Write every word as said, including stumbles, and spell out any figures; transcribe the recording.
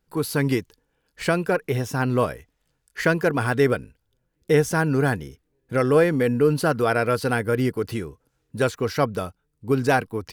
को सङ्गीत शङ्कर एहसान लोय, शङ्कर महादेवन, एहसान नुरानी र लोय मेन्डोन्साद्वारा रचना गरिएको थियो, जसको शब्द गुलजारको थियो।